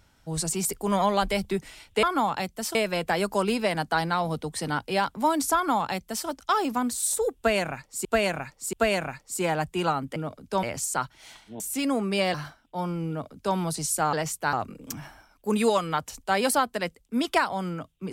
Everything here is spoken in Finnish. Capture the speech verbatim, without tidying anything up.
Siis kun ollaan tehty, te sanoa, että se T V:tä joko livenä tai nauhoituksena. Ja voin sanoa, että sä oot aivan super, super, super siellä tilanteessa. Sinun mielestä on tommosissa, kun juonnat, tai jos ajattelet, mikä on